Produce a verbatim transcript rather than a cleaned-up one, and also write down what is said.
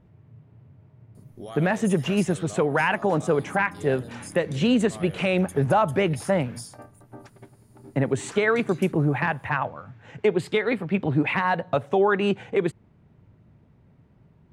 The message of Jesus was so radical and so attractive that Jesus became the big thing. And it was scary for people who had power. It was scary for people who had authority. It was